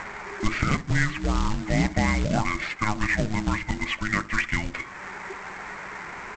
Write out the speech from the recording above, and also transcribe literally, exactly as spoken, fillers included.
The Shanties were volunteer artists and original members of the Screen Actors Guild.